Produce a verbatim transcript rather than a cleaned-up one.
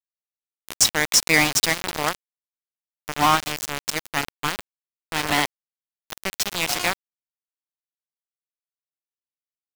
her experience during the war. Juan is a dear friend of mine who I met fifteen years ago.